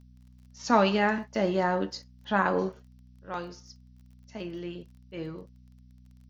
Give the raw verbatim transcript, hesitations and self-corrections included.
Soia, deuawd, prawf, roes, teulu, byw.